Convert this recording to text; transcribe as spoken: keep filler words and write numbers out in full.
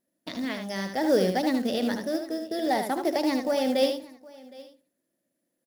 Chẳng hạn, à, có người yêu cá nhân thì em hãy cứ cứ cứ là sống theo cá nhân của em đi.